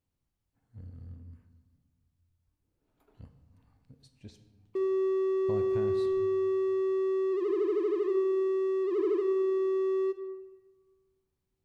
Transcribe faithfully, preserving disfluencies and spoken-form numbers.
Um, oh, let's just bypass.